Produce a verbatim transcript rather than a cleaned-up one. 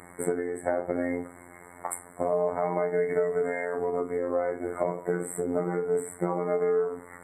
activity is happening. Oh, how am I going to get over there? Will there be a rise in health? There's another, there's still another